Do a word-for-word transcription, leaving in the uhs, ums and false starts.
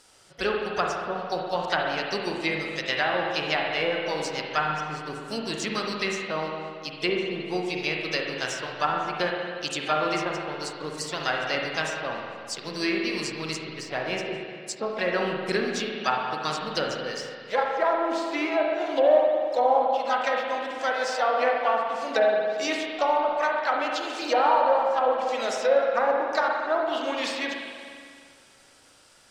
Preocupação com portaria do governo federal que readequa os repasses do Fundo de Manutenção e Desenvolvimento da Educação Básica e de Valorização dos Profissionais da Educação. Segundo ele, os municípios cearenses sofrerão um grande impacto com as mudanças. Já se anuncia um novo corte na questão do diferencial de repasse do Fundeb. Isso torna praticamente inviável a saúde financeira na educação dos municípios.